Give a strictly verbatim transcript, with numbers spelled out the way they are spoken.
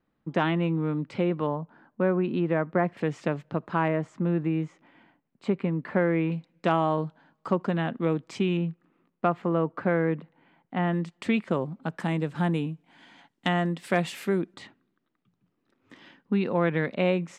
dining room table where we eat our breakfast of papaya smoothies, chicken curry, dal, coconut roti, buffalo curd, and treacle, a kind of honey, and fresh fruit. We order eggs,